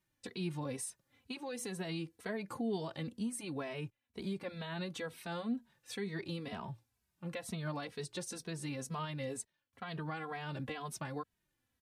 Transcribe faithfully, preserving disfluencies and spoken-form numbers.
eVoice. eVoice is a very cool and easy way that you can manage your phone through your email. I'm guessing your life is just as busy as mine is, trying to run around and balance my work.